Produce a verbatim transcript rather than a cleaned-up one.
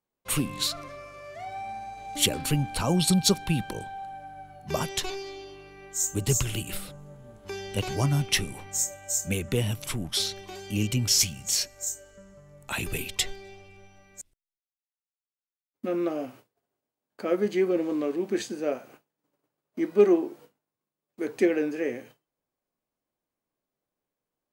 trees, sheltering thousands of people, but with the belief that one or two may bear fruits yielding seeds. I wait. ನನ್ನ ಕಾವ್ಯ ಜೀವನವನ್ನು ರೂಪಿಸಿದ ಇಬ್ಬರು ವ್ಯಕ್ತಿಗಳೆಂದರೆ